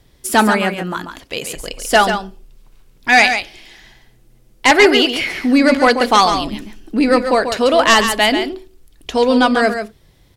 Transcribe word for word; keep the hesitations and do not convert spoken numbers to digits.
summary, summary of the month, month basically. basically. So, so all, right. all right. Every, Every week, week we report, report the following. We, we report, report total ad spend, spend total number of